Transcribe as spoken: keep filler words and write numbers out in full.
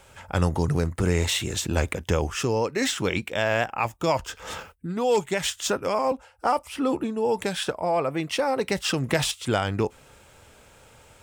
and I'm going to embrace you like a do. So this week, uh, I've got no guests at all. Absolutely no guests at all. I've been trying to get some guests lined up.